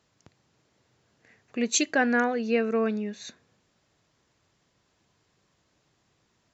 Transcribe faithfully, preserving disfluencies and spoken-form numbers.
включи канал евроньюс